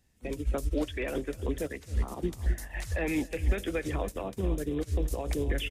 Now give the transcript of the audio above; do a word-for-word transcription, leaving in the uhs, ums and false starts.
Handyverbot während des Unterrichts haben. Ähm, das wird über die Hausordnung, über die Nutzungsordnung der